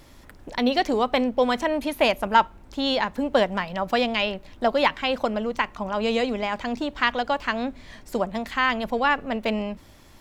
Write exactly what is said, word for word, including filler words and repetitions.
อันนี้ก็ถือว่าเป็นโปรโมชั่นพิเศษสำหรับที่เพิ่งเปิดใหม่เนาะเพราะยังไงเราก็อยากให้คนมารู้จักของเราเยอะๆอยู่แล้วทั้งที่พักแล้วก็ทั้งสวนข้างๆเนี่ยเพราะว่ามันเป็น